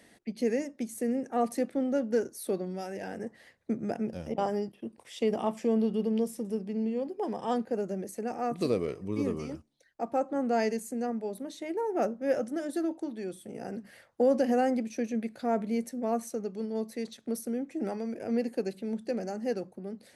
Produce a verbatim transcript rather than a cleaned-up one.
Bir kere bir senin altyapında da sorun var yani. Ben, Evet. yani şeyde Afyon'da durum nasıldır bilmiyordum ama Ankara'da mesela Burada artık da böyle. Burada da böyle. bildiğin apartman dairesinden bozma şeyler var ve adına özel okul diyorsun yani. Orada herhangi bir çocuğun bir kabiliyeti varsa da bunun ortaya çıkması mümkün mü? Ama Amerika'daki muhtemelen her okulun